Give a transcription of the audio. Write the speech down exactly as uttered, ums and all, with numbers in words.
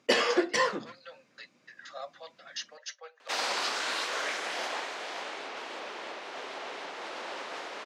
die Gründung mit Fraport als Sportsponsor.